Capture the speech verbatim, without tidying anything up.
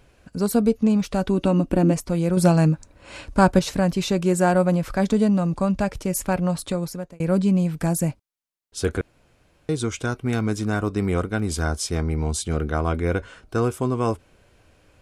s osobitným štatútom pre mesto Jeruzalem. Pápež František je zároveň v každodennom kontakte s farnosťou Svätej rodiny v Gaze. Sekretár so štátmi a medzinárodnými organizáciami Monsignor Gallagher telefonoval